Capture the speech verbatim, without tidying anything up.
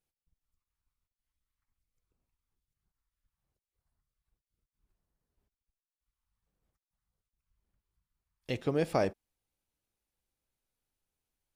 E come fai?